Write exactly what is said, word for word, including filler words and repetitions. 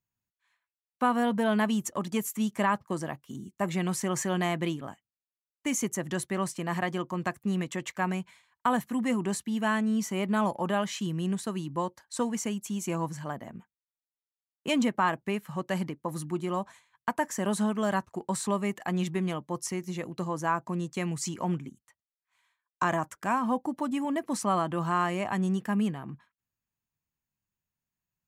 Pavel byl navíc od dětství krátkozraký, takže nosil silné brýle. Ty sice v dospělosti nahradil kontaktními čočkami, ale v průběhu dospívání se jednalo o další mínusový bod související s jeho vzhledem. Jenže pár piv ho tehdy povzbudilo a tak se rozhodl Radku oslovit, aniž by měl pocit, že u toho zákonitě musí omdlít. A Radka ho ku podivu neposlala do háje ani nikam jinam.